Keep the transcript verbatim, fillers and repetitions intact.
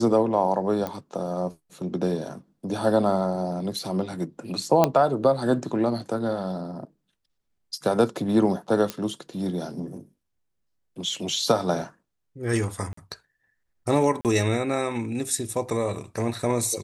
دولة عربية حتى في البداية، يعني دي حاجة أنا نفسي أعملها جدا. بس طبعا أنت عارف بقى الحاجات دي كلها محتاجة استعداد كبير ومحتاجة فلوس كتير، يعني مش مش سهلة يعني. ايوه فاهمك. انا برضو يعني انا نفسي الفتره كمان خمس